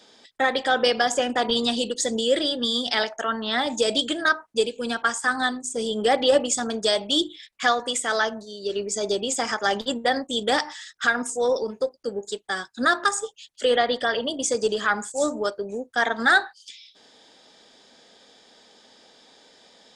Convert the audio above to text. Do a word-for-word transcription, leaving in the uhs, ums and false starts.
Radikal bebas yang tadinya hidup sendiri nih elektronnya jadi genap, jadi punya pasangan sehingga dia bisa menjadi healthy cell lagi, jadi bisa jadi sehat lagi dan tidak harmful untuk tubuh kita. Kenapa sih free radikal ini bisa jadi harmful buat tubuh? Karena